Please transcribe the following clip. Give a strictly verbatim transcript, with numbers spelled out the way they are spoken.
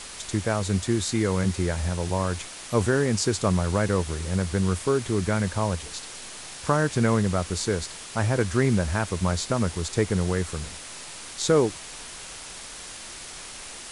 two thousand two C O N T. I have a large ovarian cyst on my right ovary and have been referred to a gynecologist. Prior to knowing about the cyst, I had a dream that half of my stomach was taken away from me. So,